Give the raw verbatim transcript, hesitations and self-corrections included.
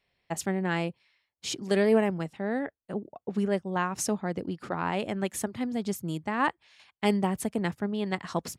best friend and I, she, literally when I'm with her, we like laugh so hard that we cry. And like sometimes I just need that. And that's like enough for me. And that helps